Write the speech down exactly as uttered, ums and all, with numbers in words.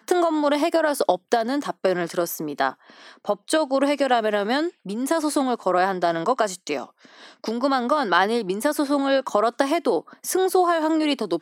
같은 건물에 해결할 수 없다는 답변을 들었습니다. 법적으로 해결하려면 민사소송을 걸어야 한다는 것까지도요. 궁금한 건 만일 민사소송을 걸었다 해도 승소할 확률이 더 높